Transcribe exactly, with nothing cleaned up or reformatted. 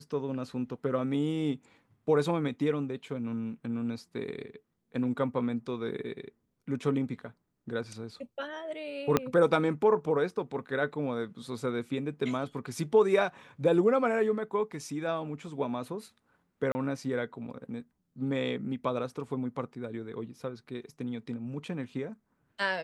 todo un asunto, pero a mí, por eso me metieron, de hecho, en un, en un, este, en un campamento de lucha olímpica, gracias a eso. ¡Qué Por- padre! pero también por, por esto, porque era como de, pues, o sea, defiéndete más, porque sí podía, de alguna manera yo me acuerdo que sí daba muchos guamazos, pero aún así era como de, ne- me, mi padrastro fue muy partidario de, oye, ¿sabes qué? Este niño tiene mucha energía, Ah,